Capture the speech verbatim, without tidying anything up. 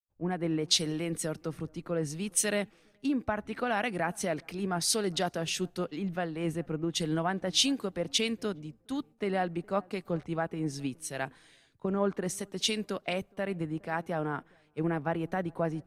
una delle eccellenze ortofrutticole svizzere. In particolare, grazie al clima soleggiato e asciutto, il Vallese produce il novantacinque per cento di tutte le albicocche coltivate in Svizzera, con oltre settecento ettari dedicati a una, e una varietà di quasi